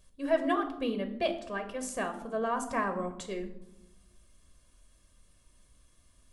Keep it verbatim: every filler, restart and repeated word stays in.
You have not been a bit like yourself for the last hour or two.